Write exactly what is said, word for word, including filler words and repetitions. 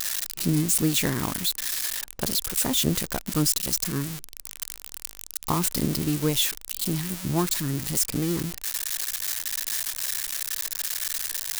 in his leisure hours, but his profession took up most of his time. Often did he wish he had more time at his command.